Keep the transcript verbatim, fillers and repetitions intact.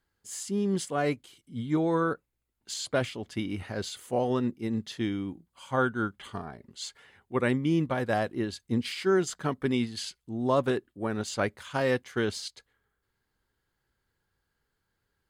Seems like your specialty has fallen into harder times. What I mean by that is insurance companies love it when a psychiatrist